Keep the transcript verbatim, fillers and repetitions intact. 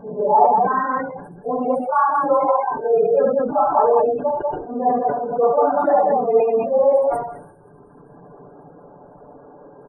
un espacio de